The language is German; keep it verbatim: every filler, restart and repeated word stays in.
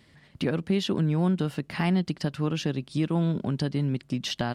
Die Europäische Union dürfe keine diktatorische Regierung unter den Mitgliedstaaten